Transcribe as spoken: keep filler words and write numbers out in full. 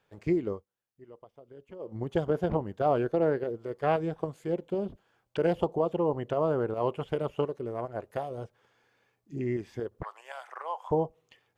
tranquilo. Y lo pasaba, de hecho, muchas veces vomitaba. Yo creo que de cada diez conciertos, tres o cuatro vomitaba de verdad. Otros era solo que le daban arcadas y se ponía rojo.